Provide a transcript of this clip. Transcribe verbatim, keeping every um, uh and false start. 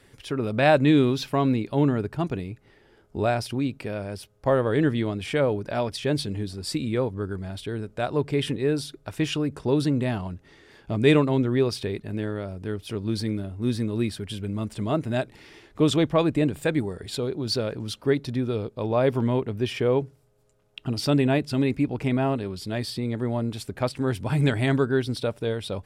Sort of the bad news from the owner of the company last week, uh, as part of our interview on the show with Alex Jensen, who's the C E O of Burgermaster, that that location is officially closing down. Um, they don't own the real estate, and they're uh, they're sort of losing the losing the lease, which has been month to month, and that goes away probably at the end of February. So it was uh, it was great to do the a live remote of this show on a Sunday night. So many people came out. It was nice seeing everyone, just the customers buying their hamburgers and stuff there. So